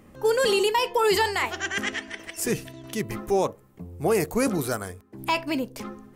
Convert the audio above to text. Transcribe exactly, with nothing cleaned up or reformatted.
কোনো লিলিমাইক প্ৰয়োজন নাই সি কি বিপদ মই একোৱে বুজা নাই এক মিনিট